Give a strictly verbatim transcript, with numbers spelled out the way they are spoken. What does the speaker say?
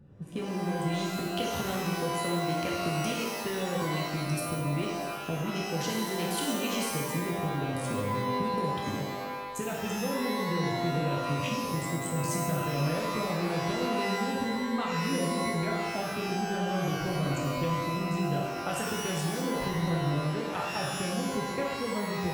Qui ont aujourd'hui que quatre-vingt-dix pour cent des cartes d'électeurs ont été distribuées en vue des prochaines élections législatives présidentielles. C'est la présidente de l'Union de la Réfléchie sur son site internet en relatant les mots mardi à Nicolas entre le gouvernement de province et le candidat. À cette occasion, le président Blondet a affirmé que quatre-vingt-dix pour cent